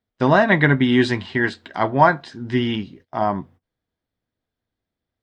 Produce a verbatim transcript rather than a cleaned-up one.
The line I'm going to be using here is I want the um,